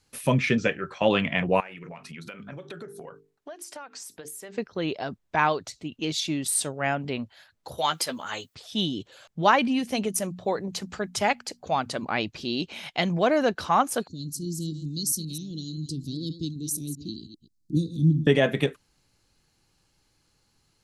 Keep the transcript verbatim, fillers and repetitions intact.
functions that you're calling and why you would want to use them and what they're good for. Let's talk specifically about the issues surrounding quantum I P. Why do you think it's important to protect quantum I P, and what are the consequences of missing out on developing this I P? I'm a big advocate